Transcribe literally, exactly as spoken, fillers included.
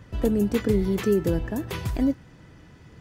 Minute pre heat ചെയ്ത് വെക്കുക. എന്നിട്ട്